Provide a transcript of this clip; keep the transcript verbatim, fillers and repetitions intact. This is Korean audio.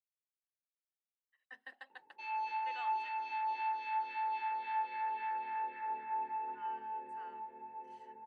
그때가 언제고 아 참.